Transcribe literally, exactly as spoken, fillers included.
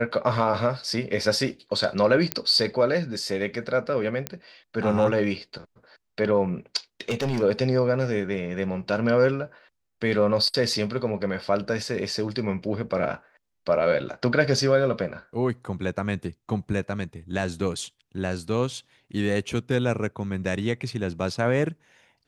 Ajá, ajá, sí, es así. O sea, no la he visto. Sé cuál es, de- sé de qué trata, obviamente, pero no la he Ajá. visto. Pero mm, he tenido, he tenido ganas de, de, de montarme a verla, pero no sé, siempre como que me falta ese, ese último empuje para, para verla. ¿Tú crees que sí vale la pena? Uy, completamente, completamente. Las dos, las dos. Y de hecho te las recomendaría que si las vas a ver,